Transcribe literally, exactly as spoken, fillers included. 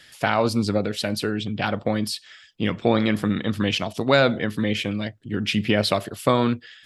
thousands of other sensors and data points, you know, pulling in from information off the web, information like your G P S off your phone,